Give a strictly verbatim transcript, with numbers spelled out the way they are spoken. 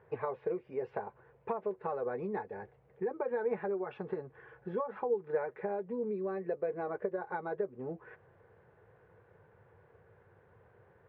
هاوسەرۆکی ئێستا پاڤڵ تاڵەبانی نادات. لەم بەرنامەی هەلە واشنگتن زۆر هەوڵ درا کە دوو میوان لە بەرنامەکەدا ئامادە بن و